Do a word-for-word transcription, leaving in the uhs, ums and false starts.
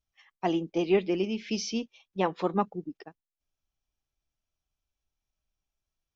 A l'interior de l'edifici i amb forma cúbica.